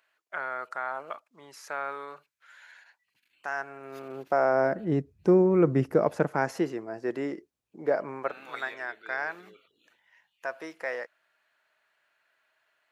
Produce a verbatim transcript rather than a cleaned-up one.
Eee, kalau misal tanpa itu lebih ke observasi sih, Mas. Jadi nggak mer Mmm, oh iya iya, bener menanyakan, bener. tapi kayak